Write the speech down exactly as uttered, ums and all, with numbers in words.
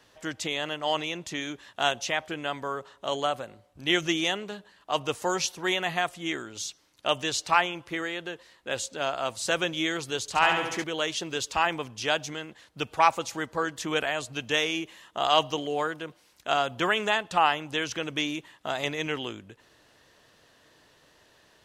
chapter ten and on into uh, chapter number eleven. Near the end of the first three and a half years of this time period that's, uh, of seven years, this time of tribulation, this time of judgment, the prophets referred to it as the day uh, of the Lord. Uh, during that time, there's going to be uh, an interlude.